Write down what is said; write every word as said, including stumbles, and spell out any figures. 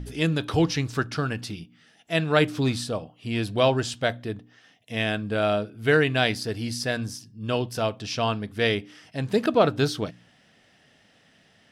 in the coaching fraternity, and rightfully so. He is well respected, and uh, very nice that he sends notes out to Sean McVay. And think about it this way.